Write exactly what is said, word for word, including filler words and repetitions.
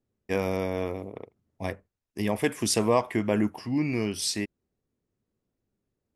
Euh, ouais. Et en fait, il faut savoir que bah, le clown, c'est